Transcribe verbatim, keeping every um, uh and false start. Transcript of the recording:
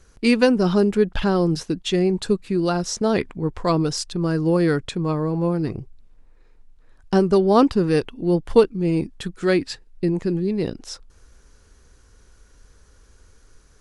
Even the hundred pounds that Jane took you last night were promised to my lawyer tomorrow morning, and the want of it will put me to great inconvenience.